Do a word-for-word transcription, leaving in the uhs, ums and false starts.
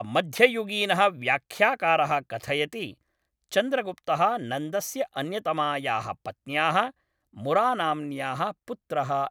मध्ययुगीनः व्याख्याकारः कथयति, चन्द्रगुप्तः नन्दस्य अन्यतमायाः पत्न्याः, मुरानाम्न्याः पुत्रः इति।